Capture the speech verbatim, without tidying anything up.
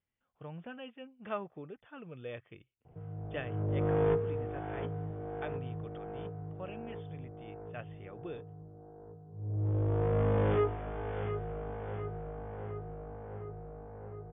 रंजानायजों गावखौनो थाल मोनलायाखै, जाय एकाउन्ट खुलिनो थाखाय आंनि गथ'नि फरेन नेशनेलिटी जासेयावबो